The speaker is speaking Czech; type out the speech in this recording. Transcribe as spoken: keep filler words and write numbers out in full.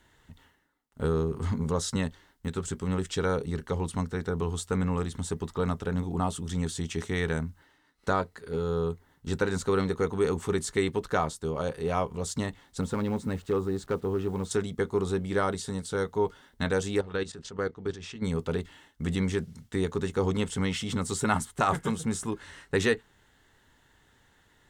Vlastně mě to připomněli včera Jirka Holcman, který tady byl hostem minule, když jsme se potkali na tréninku u nás u Hříněvsi, Čechy jedem, tak, že tady dneska budeme jako jakoby euforický podcast, jo, a já vlastně jsem se ani moc nechtěl z hlediska toho, že ono se líp jako rozebírá, když se něco jako nedaří a hledají se třeba jakoby řešení, jo, tady vidím, že ty jako teďka hodně přemýšlíš, na co se nás ptá v tom smyslu, takže